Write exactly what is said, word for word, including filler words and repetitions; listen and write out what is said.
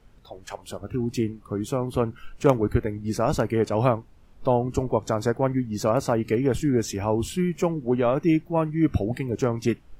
同尋常嘅挑戰，佢相信將會決定二十一世紀嘅走向。當中國撰寫關於二十一世紀嘅書嘅時候，書中會有一啲關於普京嘅章節。